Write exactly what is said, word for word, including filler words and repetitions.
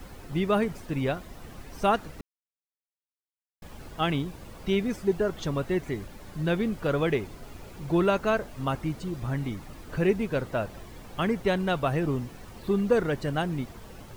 विवाहित स्त्रिया सात आणि तेवीस लिटर क्षमतेचे नवीन करवडे गोलाकार मातीची भांडी खरेदी करतात आणि त्यांना बाहेरून सुंदर रचनांनी